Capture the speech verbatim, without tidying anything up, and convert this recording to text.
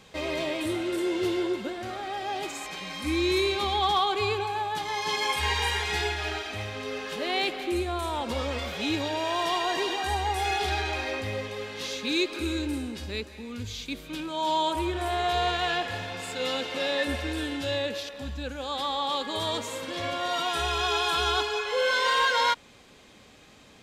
Și cântecul și florile să te întâlnești cu dragostea.